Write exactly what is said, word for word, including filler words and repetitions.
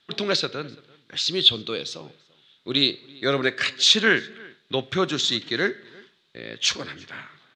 통해서든 열심히 전도해서 우리 여러분의 가치를 높여줄 수 있기를 축원합니다.